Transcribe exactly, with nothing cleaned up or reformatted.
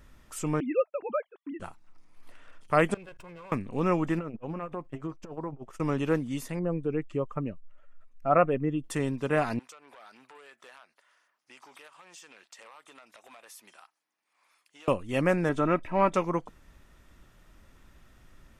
목숨을 잃었다고 밝혔습니다. 바이든 대통령은 오늘 우리는 너무나도 비극적으로 목숨을 잃은 이 생명들을 기억하며 아랍에미리트인들의 안전과 안보에 대한 미국의 헌신을 재확인한다고 말했습니다. 이어 예멘 내전을 평화적으로